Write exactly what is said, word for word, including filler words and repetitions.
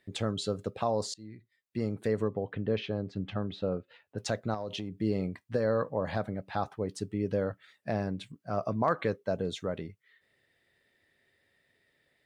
in terms of the policy being favorable conditions, in terms of the technology being there or having a pathway to be there, and uh, a market that is ready.